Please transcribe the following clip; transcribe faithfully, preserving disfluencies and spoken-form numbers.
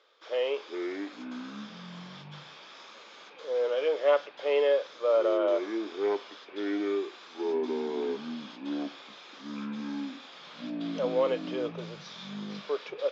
paint. And I didn't have to paint it, but uh, I didn't have to paint it, but uh, I wanted to because it's for a